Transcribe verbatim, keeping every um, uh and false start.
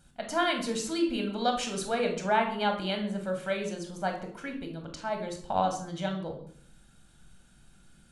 At times, her sleepy and voluptuous way of dragging out the ends of her phrases was like the creeping of a tiger's paws in the jungle.